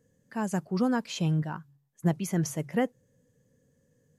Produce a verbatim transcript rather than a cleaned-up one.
Zakurzona księga z napisem sekret